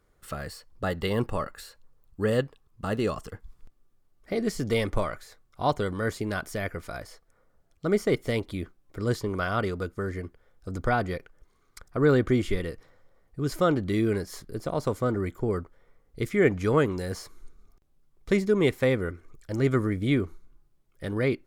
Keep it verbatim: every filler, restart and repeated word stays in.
Sacrifice by Dan Parks. Read by the author. Hey, this is Dan Parks, author of Mercy Not Sacrifice. Let me say thank you for listening to my audiobook version of the project. I really appreciate it. It was fun to do, and it's it's also fun to record. If you're enjoying this, please do me a favor and leave a review and rate